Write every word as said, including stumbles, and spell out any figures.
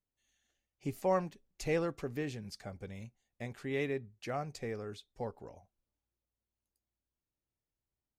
He formed Taylor Provisions Company and created John Taylor's Pork Roll.